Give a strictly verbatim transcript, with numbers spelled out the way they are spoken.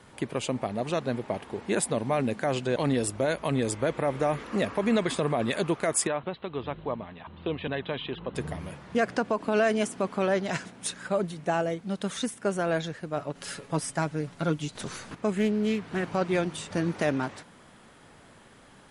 Proszę pana, w żadnym wypadku. Jest normalny każdy, on jest B, on jest B, prawda? Nie, powinno być normalnie. Edukacja bez tego zakłamania, z którym się najczęściej spotykamy. Jak to pokolenie z pokolenia przychodzi dalej, no to wszystko zależy chyba od postawy rodziców. Powinni podjąć ten temat.